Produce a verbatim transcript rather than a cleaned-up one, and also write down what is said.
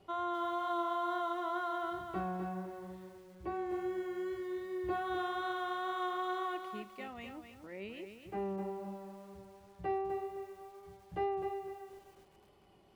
Keep going. Breathe.